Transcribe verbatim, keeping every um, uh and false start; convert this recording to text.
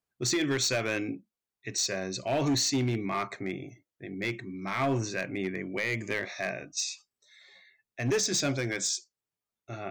We'll see in verse seven, it says, all who see me mock me. They make mouths at me. They wag their heads. And this is something that's uh,